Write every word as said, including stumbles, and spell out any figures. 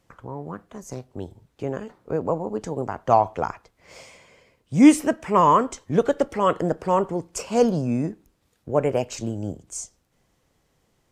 Well, what does that mean? Do you know? What are we talking about? Dark light. Use the plant, look at the plant, and the plant will tell you what it actually needs.